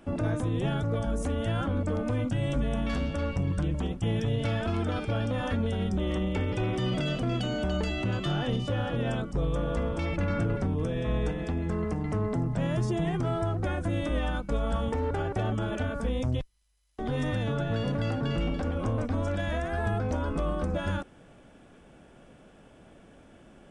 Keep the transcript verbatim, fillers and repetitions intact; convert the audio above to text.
kazi yako si ya mtu mwingine, ukifikiria unafanya nini na maisha yako nduguwe. Heshimu kazi yako, hata marafiki wewe